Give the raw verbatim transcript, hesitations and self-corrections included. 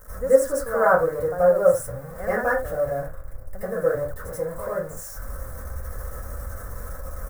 This was corroborated by Wilson and by Cota, and the verdict was in accordance.